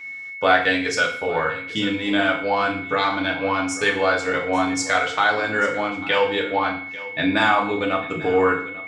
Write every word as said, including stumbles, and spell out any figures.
Black Angus at four, Chianina at one, Brahman at one, Stabilizer at one, Scottish Highlander at one, Gelbvieh at one, and now moving up the board,